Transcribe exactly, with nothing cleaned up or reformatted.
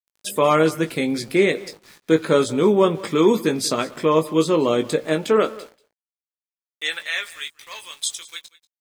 as far as the king's gate, because no one clothed in sackcloth was allowed to enter it. In every province to which